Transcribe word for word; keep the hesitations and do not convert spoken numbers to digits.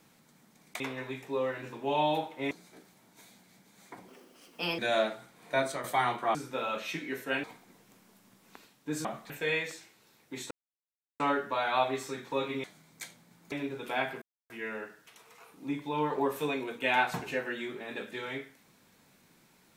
your leaf blower into the wall, and, and uh, that's our final process. This is the shoot your friend. This is the phase. We start by obviously plugging it into the back of your leaf blower or filling it with gas, whichever you end up doing.